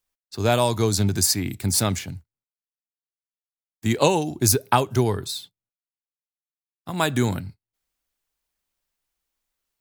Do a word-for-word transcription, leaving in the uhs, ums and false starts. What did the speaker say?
So that all goes into the C, consumption. The O is outdoors. How am I doing?